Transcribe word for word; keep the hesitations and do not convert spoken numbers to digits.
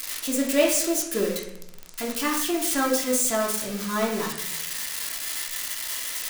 His address was good, and Catherine felt herself in high life.